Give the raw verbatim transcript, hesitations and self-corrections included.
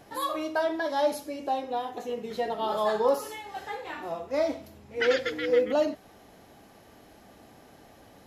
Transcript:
Spay time na guys, spay time na kasi hindi siya nakakaubos. Okay, eh, eh, blind.